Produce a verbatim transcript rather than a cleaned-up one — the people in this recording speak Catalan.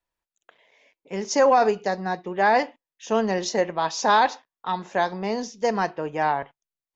El seu hàbitat natural són els herbassars amb fragments de matollar.